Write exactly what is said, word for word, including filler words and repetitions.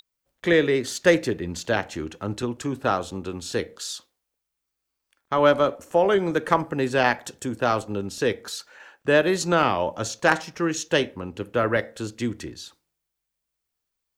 clearly stated in statute until two thousand six. However, following the Companies Act two thousand six, there is now a statutory statement of directors' duties.